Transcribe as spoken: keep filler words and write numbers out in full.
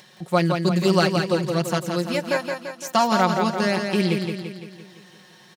буквально подвела итог двадцатого века, стала работа электрика.